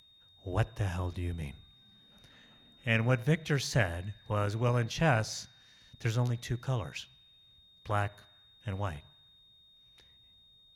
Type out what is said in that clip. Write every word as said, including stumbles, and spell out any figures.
What the hell do you mean? And what Victor said was, well, in chess, there's only two colors, black and white.